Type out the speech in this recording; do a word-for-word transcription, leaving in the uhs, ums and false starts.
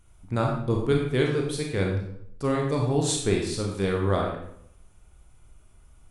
not open their lips again during the whole space of their ride.